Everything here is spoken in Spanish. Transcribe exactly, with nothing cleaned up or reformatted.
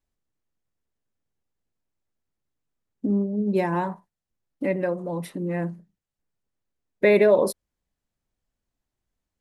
Mm, ya, el low motion, ya. Pero,